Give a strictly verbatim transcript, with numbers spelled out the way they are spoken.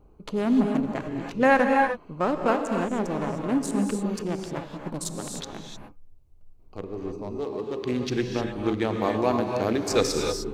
كان محمد داخل Claro, va partiyalar a'zolari bilan so'nggi o'zgarishlar haqida suhbatlashdi. Qirg'izistonda o'ta qiyinchilik bilan tuzilgan parlament koalitsiyasi